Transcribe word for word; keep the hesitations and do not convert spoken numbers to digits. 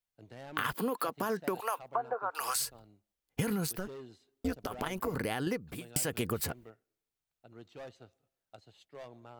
आफ्नो कपाल टोक्न बन्द गर्नुहोस्। हेर्नुहोस् त, यो तपाईको र्यालले भिडिसकेको छ।